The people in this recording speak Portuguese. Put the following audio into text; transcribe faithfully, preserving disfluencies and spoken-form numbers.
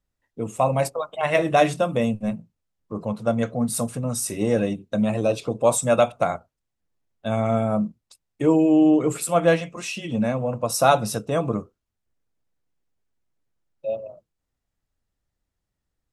Eu falo mais pela minha realidade também, né? Por conta da minha condição financeira e da minha realidade que eu posso me adaptar. Ah, eu, eu fiz uma viagem para o Chile, né? O ano passado, em setembro.